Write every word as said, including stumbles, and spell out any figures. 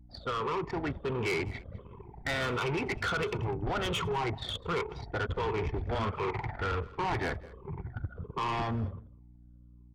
so relatively thin gauge, and I need to cut it into one inch wide strips that are twelve inches long for the project. Um,